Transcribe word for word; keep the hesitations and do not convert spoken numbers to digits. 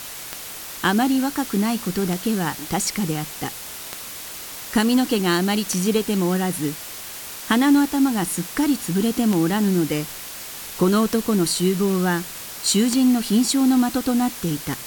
あまり若くないことだけは確かであった。髪の毛があまり縮れてもおらず、鼻の頭がすっかり潰れてもおらぬので、この男の醜貌は囚人の品性の的となっていた。